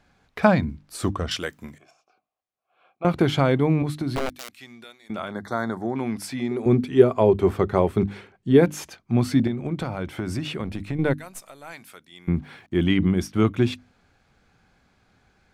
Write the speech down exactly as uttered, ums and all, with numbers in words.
kein Zuckerschlecken ist. Nach der Scheidung musste sie mit den Kindern in eine kleine Wohnung ziehen und ihr Auto verkaufen. Jetzt muss sie den Unterhalt für sich und die Kinder ganz allein verdienen. Ihr Leben ist wirklich